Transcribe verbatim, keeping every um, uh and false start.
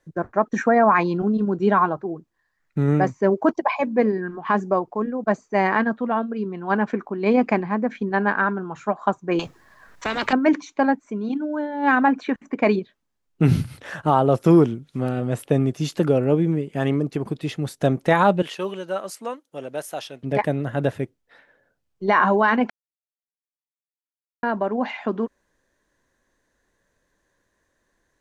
اتدربت شويه وعينوني مديره على طول. امم. بس وكنت بحب المحاسبه وكله، بس انا طول عمري من وانا في الكليه كان هدفي ان انا اعمل مشروع خاص بيا. فما كملتش ثلاث سنين وعملت شيفت كارير. على طول ما ما استنيتيش تجربي م- يعني ما انت ما كنتيش مستمتعة بالشغل ده اصلا ولا بس عشان ده لا كان هدفك؟ لا، هو انا كده بروح حضور